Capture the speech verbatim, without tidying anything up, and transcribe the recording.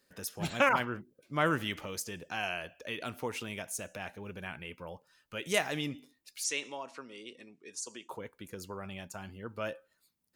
at this point. My, my, re- my review posted. Uh, I, unfortunately, it got set back. It would have been out in April. But yeah, I mean, Saint Maud for me, and this will be quick because we're running out of time here. But